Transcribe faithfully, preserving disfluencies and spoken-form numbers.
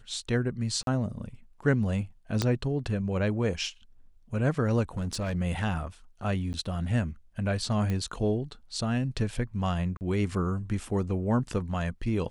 stared at me silently, grimly, as I told him what I wished. Whatever eloquence I may have, I used on him, and I saw his cold, scientific mind waver before the warmth of my appeal.